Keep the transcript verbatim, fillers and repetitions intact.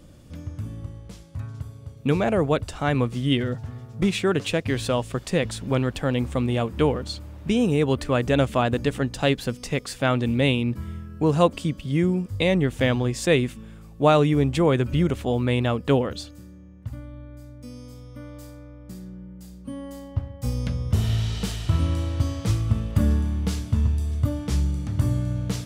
No matter what time of year, be sure to check yourself for ticks when returning from the outdoors. Being able to identify the different types of ticks found in Maine will help keep you and your family safe while you enjoy the beautiful Maine outdoors.